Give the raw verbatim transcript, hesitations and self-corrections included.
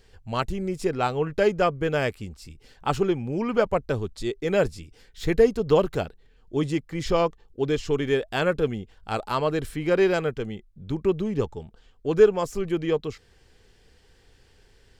মাটির নীচে লাঙলটাই দাব্বে না এক ইঞ্চি। আসলে মূল ব্যাপারটা হচ্ছে এনার্জি, সেটাই তো দরকার। ওই যে কৃষক, ওদের শরীরের অ্যানাটমি আর আমাদের ফিগারের অ্যানাটমি দুটো দুই রকম। ওদের মাসল যদি অত